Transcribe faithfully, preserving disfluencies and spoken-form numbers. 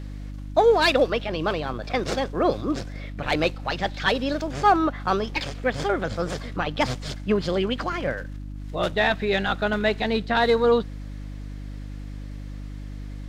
Oh, I don't make any money on the ten-cent rooms, but I make quite a tidy little sum on the extra services my guests usually require. Well, Daffy, you're not going to make any tidy little...